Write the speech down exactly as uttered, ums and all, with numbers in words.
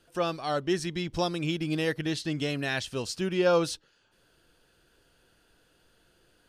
From our Busy Bee Plumbing, Heating, and Air Conditioning Game Nashville studios.